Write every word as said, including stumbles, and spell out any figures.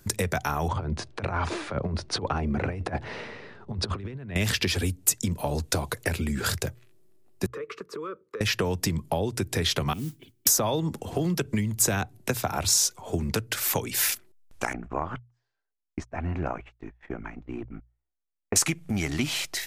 eben auch treffen und zu einem reden und so ein bisschen wie einen nächsten Schritt im Alltag erleuchten. Der Text dazu der steht im Alten Testament, Psalm hundertneunzehn, der Vers hundertfünf. Dein Wort ist eine Leuchte für mein Leben. Es gibt mir Licht